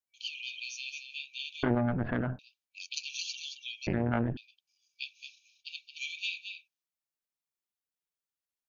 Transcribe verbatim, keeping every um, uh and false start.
Öyle mesela. Yani